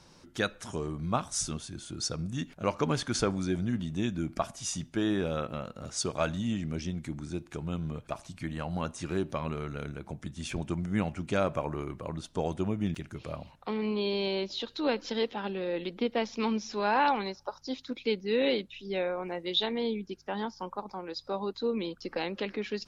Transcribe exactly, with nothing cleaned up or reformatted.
quatre mars, c'est ce samedi. Alors comment est-ce que ça vous est venu l'idée de participer à, à, à ce rallye? J'imagine que vous êtes quand même particulièrement attiré par le, la, la compétition automobile, en tout cas par le, par le sport automobile quelque part. On est surtout attiré par le, le dépassement de soi. On est sportifs toutes les deux et puis euh, on n'avait jamais eu d'expérience encore dans le sport auto, mais c'est quand même quelque chose